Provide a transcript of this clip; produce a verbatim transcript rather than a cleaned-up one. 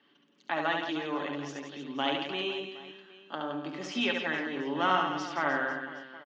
I like you, and he's like, you like me? Um, because he apparently loves her.